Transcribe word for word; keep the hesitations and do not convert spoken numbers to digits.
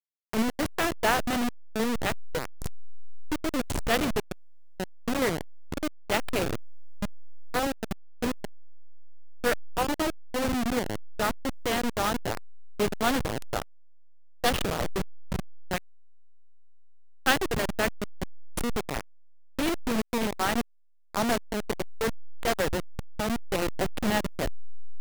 And there's not that many new experts. People who studied it for years, decades. For almost forty years, Doctor Sam Donda is one of those doctors, specializing in kind of an infection disease. He is from New England, almost into the first ever this home state of Connecticut.